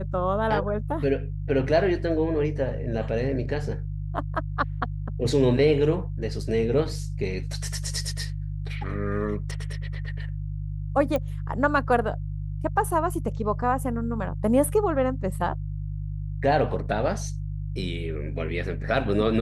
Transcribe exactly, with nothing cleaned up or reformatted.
todo da la Ah, vuelta. pero, pero claro, yo tengo uno ahorita en la pared de mi casa. Es uno negro, de esos negros que... Oye, ah, no me acuerdo. ¿Qué pasaba si te equivocabas en un número? ¿Tenías que volver a empezar? Claro, cortabas y volvías a empezar. Pues no, no,